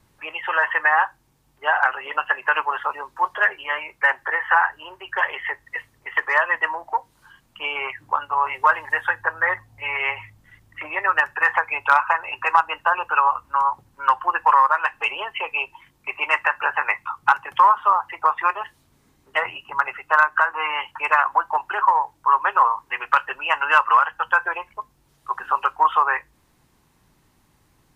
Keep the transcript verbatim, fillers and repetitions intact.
bien hizo la S M A ya al relleno sanitario provisorio en Puntra, y hay la empresa Indica S P A de Temuco, que cuando igual ingreso a internet, eh, si bien es una empresa que trabaja en, en temas ambientales, pero no, no pude corroborar la experiencia que, que tiene esta empresa en esto. Ante todas esas situaciones, ya, y que manifestó el alcalde que era muy complejo, por lo menos de mi parte mía, no iba a aprobar estos tratos directos, porque son recursos de